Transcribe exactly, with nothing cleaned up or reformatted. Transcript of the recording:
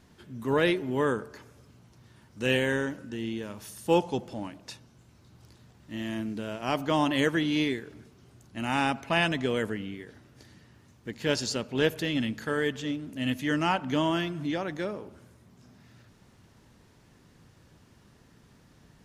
Great work. They're the uh, focal point. And uh, I've gone every year, and I plan to go every year because it's uplifting and encouraging. And if you're not going, you ought to go.